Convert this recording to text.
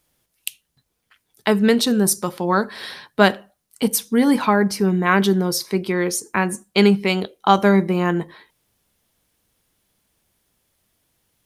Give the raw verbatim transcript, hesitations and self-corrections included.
I've mentioned this before, but it's really hard to imagine those figures as anything other than